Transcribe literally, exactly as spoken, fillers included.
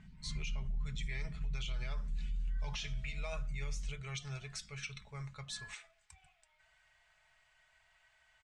Usłyszał głuchy dźwięk uderzenia, okrzyk Billa i ostry, groźny ryk spośród kłębka psów.